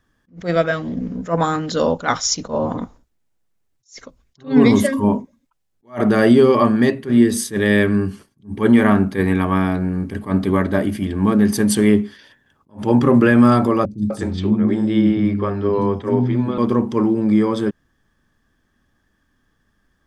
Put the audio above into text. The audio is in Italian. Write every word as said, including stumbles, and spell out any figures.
Poi vabbè, un romanzo classico. classico. Tu Non invece? conosco. Guarda, io ammetto di essere mh, un po' ignorante nella ma- per quanto riguarda i film, nel senso che ho un po' un problema con l'attenzione, quindi quando trovo film troppo lunghi o se